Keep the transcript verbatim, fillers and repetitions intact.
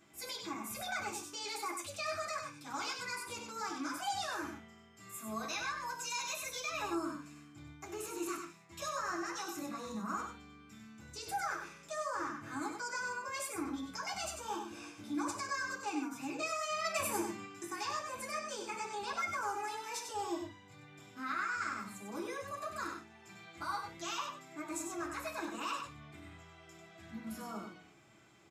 隅から隅まで知っているさつきちゃんほど強力な助っ人はいませんよ。それは持ち上げすぎだよ。でさでさ、今日は何をすればいいの？実は今日はカウントダウンボイスのみっかめでして、木下玩具店の宣伝をやるんです。それを手伝っていただければと思いまして。ああ、そういうことか。オッケー、私に任せといて。でもさ、